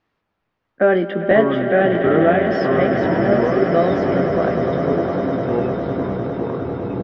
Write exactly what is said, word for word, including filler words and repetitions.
Early to bed, early to rise makes healthy, wealthy, and wise.